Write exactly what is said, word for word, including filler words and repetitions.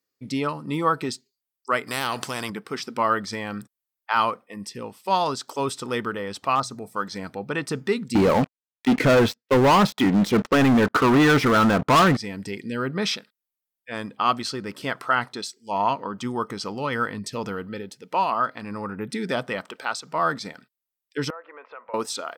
deal. New York is right now planning to push the bar exam out until fall, as close to Labor Day as possible, for example. But it's a big deal because the law students are planning their careers around that bar exam date and their admission. And obviously they can't practice law or do work as a lawyer until they're admitted to the bar. And in order to do that, they have to pass a bar exam. There's arguments on both sides.